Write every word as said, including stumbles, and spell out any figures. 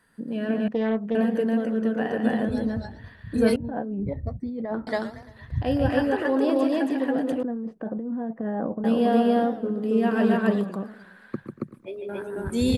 يا يا رب يا رب ربنا الدنيا تكبر تبقى وتبقى أمينة. أمينة. هي ظريفة أوي. هي خطيرة. أيوة، أيوة، حتى حتى الأغنية دي الأغنية دي لحد لحد دلوقتي احنا بنستخدمها كأغنية كأغنية كلية كلية عريقة. عريقة. دي